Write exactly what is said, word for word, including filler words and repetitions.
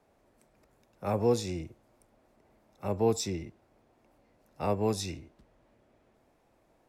아버지, 아버지, 아버지.